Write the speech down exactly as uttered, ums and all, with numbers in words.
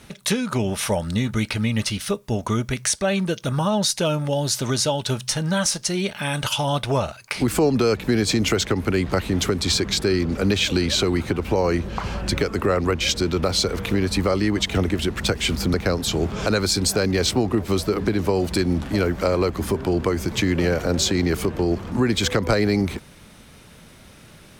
Dougal from Newbury Community Football Group explained that the milestone was the result of tenacity and hard work. We formed a community interest company back in twenty sixteen, initially so we could apply to get the ground registered an asset of community value, which kind of gives it protection from the council. And ever since then, yeah, small group of us that have been involved in, you know, uh, local football, both at junior and senior football, really just campaigning.